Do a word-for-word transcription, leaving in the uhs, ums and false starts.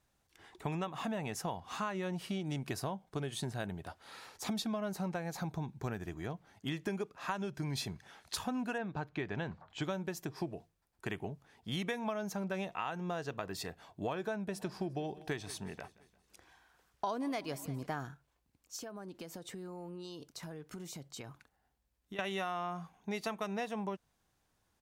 경남 함양에서 하연희 님께서 보내주신 사연입니다. 삼십만 원 상당의 상품 보내드리고요. 일 등급 한우 등심 천 그램 받게 되는 주간베스트 후보, 그리고 이백만 원 상당의 안마자 받으실 월간베스트 후보 되셨습니다. 어느 날이었습니다. 시어머니께서 조용히 절 부르셨죠. 야야, 니 잠깐 내 좀 보...